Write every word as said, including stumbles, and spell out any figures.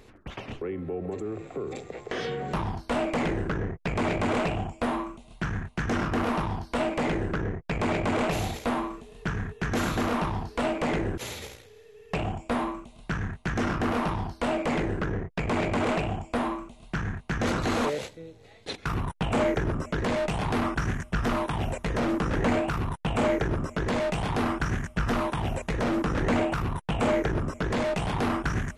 Rainbow Mother Earth.